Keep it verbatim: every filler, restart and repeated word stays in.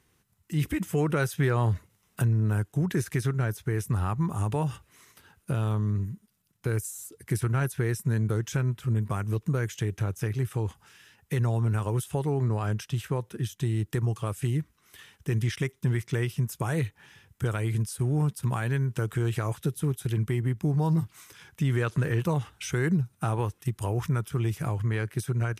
Ich bin froh, dass wir ein gutes Gesundheitswesen haben, aber ähm, das Gesundheitswesen in Deutschland und in Baden-Württemberg steht tatsächlich vor enormen Herausforderungen. Nur ein Stichwort ist die Demografie, denn die schlägt nämlich gleich in zwei Bereichen zu. Zum einen, da gehöre ich auch dazu, zu den Babyboomern. Die werden älter, schön, aber die brauchen natürlich auch mehr Gesundheit,